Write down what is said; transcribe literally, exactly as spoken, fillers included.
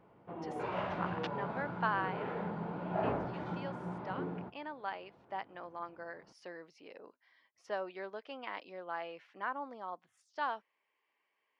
To simplify, number five, if you feel stuck in a life that no longer serves you. So you're looking at your life, not only all the stuff